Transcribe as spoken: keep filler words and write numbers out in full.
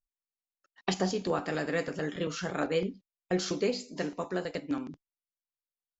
Està situat a la dreta del riu Serradell, al sud-est del poble d'aquest nom.